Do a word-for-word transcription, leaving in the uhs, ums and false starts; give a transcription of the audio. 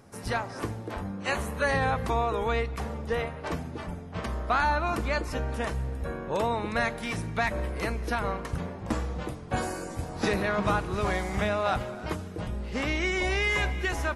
Just, it's there for the wait day. Bible gets it ten. Old Mackie's back in town. Did you hear about Louis Miller? He